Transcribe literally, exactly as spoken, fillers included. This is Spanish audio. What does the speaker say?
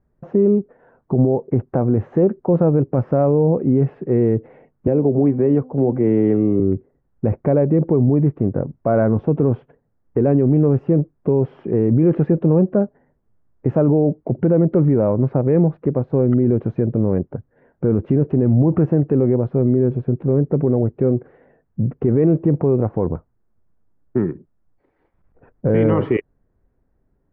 fácil como establecer cosas del pasado y es eh, y algo muy bello, es como que el- la escala de tiempo es muy distinta. Para nosotros, el año mil novecientos, eh, mil ochocientos noventa es algo completamente olvidado. No sabemos qué pasó en mil ochocientos noventa, pero los chinos tienen muy presente lo que pasó en mil ochocientos noventa por una cuestión que ven el tiempo de otra forma. Mm. Sí, no, Eh, sí.